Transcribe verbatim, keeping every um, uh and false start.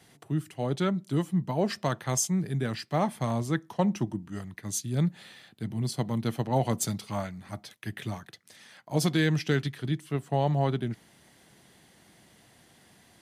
prüft heute, dürfen Bausparkassen in der Sparphase Kontogebühren kassieren. Der Bundesverband der Verbraucherzentralen hat geklagt. Außerdem stellt die Kreditreform heute den